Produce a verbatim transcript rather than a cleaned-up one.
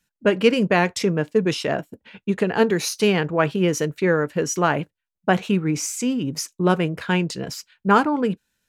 But getting back to Mephibosheth, you can understand why he is in fear of his life, but he receives loving kindness, not only